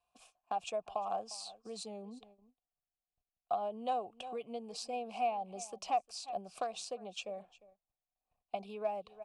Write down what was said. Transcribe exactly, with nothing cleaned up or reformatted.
after a pause, resumed. A note written in the same hand as the text and the first signature. And he read,